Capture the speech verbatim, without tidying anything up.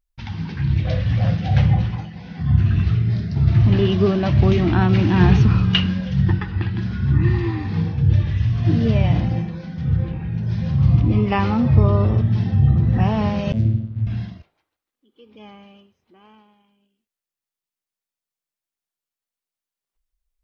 Naligo na po yung aming aso. Yeah. Yun lamang po. Bye. Thank you guys. Bye.